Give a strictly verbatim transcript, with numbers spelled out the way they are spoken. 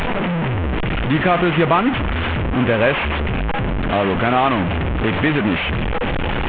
Die Karte ist hier Band und der Rest, also keine Ahnung, ich weiß es nicht.